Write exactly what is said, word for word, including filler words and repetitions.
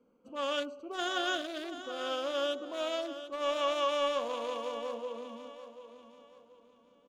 My strength and my song.